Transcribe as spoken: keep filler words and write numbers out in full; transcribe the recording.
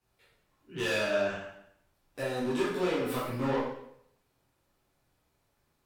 Yeah. And did you play in fucking North?